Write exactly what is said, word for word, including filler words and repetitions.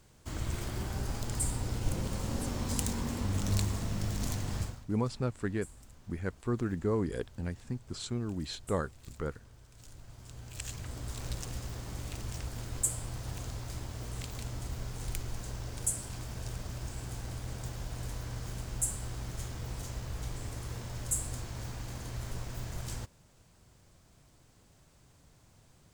We must not forget we have further to go yet, and I think the sooner we start, the better.